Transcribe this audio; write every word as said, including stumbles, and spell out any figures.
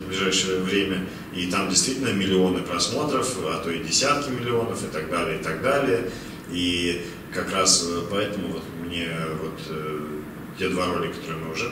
в ближайшее время, и там действительно миллионы просмотров, а то и десятки миллионов, и так далее, и так далее. И как раз поэтому вот мне вот те два ролика, которые мы уже